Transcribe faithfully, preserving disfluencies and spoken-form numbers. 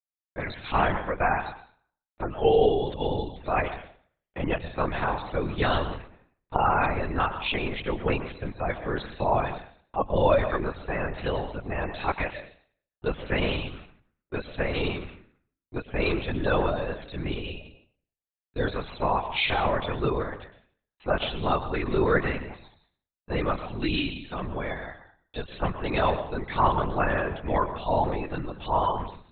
There's time for that. An old, old fight, and yet somehow so young. I had not changed a wink since I first saw it. A boy from the sand hills of Nantucket. The same, the same, the same to Noah as to me. There's a soft shower to leeward, such lovely leewardings. They must lead somewhere, to something else than common land, more palmy than the palms